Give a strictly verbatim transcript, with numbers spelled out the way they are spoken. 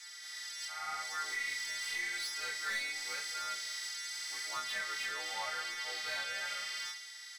uh, where we infuse the grain with, uh, with one temperature of water. We hold that at a